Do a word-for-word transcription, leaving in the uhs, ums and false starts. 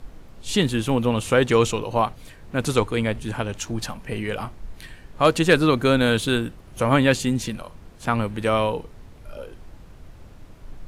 现实生活中的摔跤手的话，那这首歌应该就是他的出场配乐啦。好，接下来这首歌呢是转换一下心情哦，唱了比较呃